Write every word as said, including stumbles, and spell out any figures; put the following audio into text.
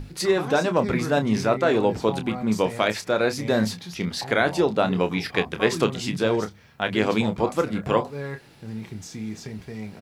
v daňovom priznaní zatajil obchod s bytmi vo Five Star Residence, čím skrátil daň vo výške dvestotisíc eur. Ak jeho vinu potvrdí prok...